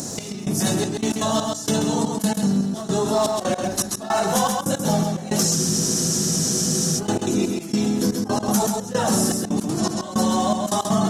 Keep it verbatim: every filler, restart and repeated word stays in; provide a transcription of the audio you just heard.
این زندگی آسمونه دوباره پرواز داره با اون جسته